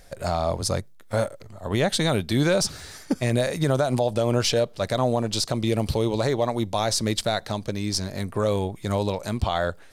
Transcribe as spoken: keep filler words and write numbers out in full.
uh, was like, uh, are we actually going to do this? And, uh, you know, that involved ownership. Like, I don't want to just come be an employee. Well, hey, why don't we buy some H V A C companies and, and grow, you know, a little empire?